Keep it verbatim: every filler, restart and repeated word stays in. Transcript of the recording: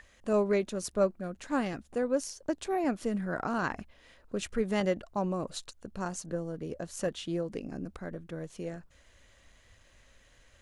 Though Rachel spoke no triumph, there was a triumph in her eye, which prevented almost the possibility of such yielding on the part of Dorothea.